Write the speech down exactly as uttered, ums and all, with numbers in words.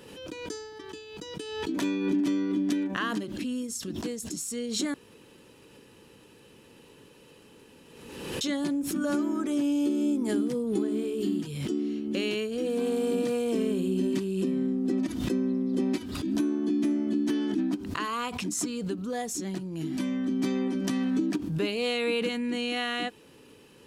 I'm at peace with this decision. Floating away. I can see the blessing buried in the eye.